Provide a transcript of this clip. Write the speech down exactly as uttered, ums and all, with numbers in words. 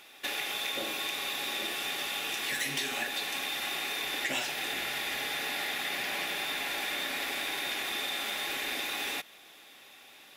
You can do it, brother.